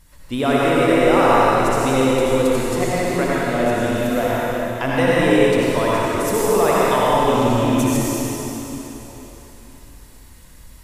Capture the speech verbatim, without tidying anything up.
The idea of A I is to be able to both detect and recognize a new threat, and then be able to fight it. It's sort of like